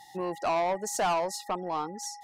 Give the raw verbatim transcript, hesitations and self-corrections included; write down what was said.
moved all the cells from lungs